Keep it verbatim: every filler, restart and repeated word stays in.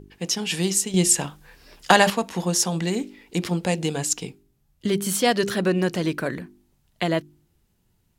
Et tiens, je vais essayer ça. À la fois pour ressembler et pour ne pas être démasquée. Laetitia a de très bonnes notes à l'école. Elle a